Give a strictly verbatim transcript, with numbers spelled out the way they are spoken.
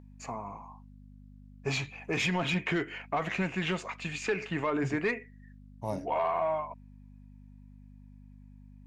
Ça... Et j'- et j'imagine que avec l'intelligence artificielle qui va les aider, Ouais. waouh,